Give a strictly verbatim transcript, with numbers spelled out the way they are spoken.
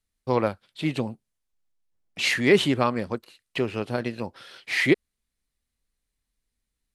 后呢，是一种学习方面或就是说他的这种学。